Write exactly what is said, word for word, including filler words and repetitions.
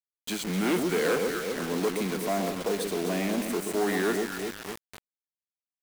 just moved there, and we're looking to find a place to land for four years.